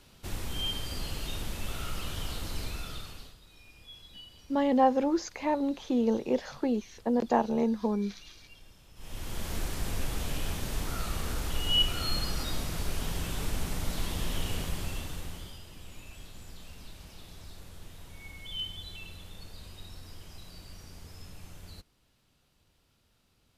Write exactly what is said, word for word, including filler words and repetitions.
Mae yna ddrws cefn cul i'r chwith yn y darlun hwn.